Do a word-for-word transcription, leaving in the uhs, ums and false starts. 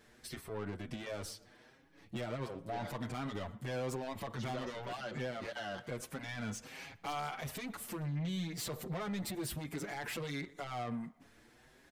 sixty-four to the D S. Yeah, that was a long yeah. fucking time ago. Yeah, that was a long fucking time ago. Yeah, yeah, that's bananas. Uh, I think for me, so for what I'm into this week is actually um,